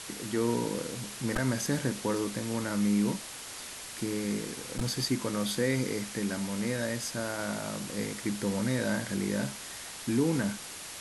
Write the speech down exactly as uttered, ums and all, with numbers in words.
Yo, mira, me hace recuerdo, tengo un amigo que no sé si conoces este, la moneda, esa eh, criptomoneda en realidad, Luna.